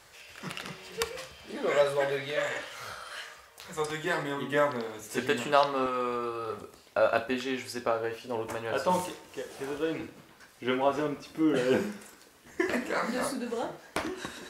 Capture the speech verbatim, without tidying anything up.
Il est le rasoir de guerre. Rasoir de guerre, mais on garde. C'est peut-être une arme euh, A P G, je sais pas, vérifier dans l'autre manuel. Attends, Kérosène, je vais me raser un petit peu là. Dessous de bras.